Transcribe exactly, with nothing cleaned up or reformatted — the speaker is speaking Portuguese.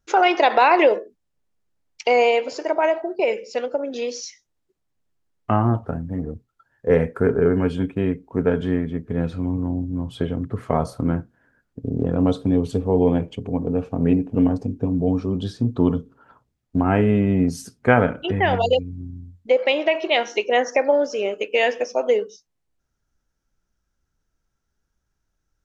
Falar em trabalho, é, você trabalha com o quê? Você nunca me disse. Ah, tá, entendeu. É, cu- eu imagino que cuidar de, de criança não, não, não seja muito fácil, né? E ainda mais que nem você falou, né? Tipo, cuidar da família e tudo mais, tem que ter um bom jogo de cintura. Mas, cara, é, Então, mas de- depende da criança. Tem criança que é bonzinha, tem criança que é só Deus.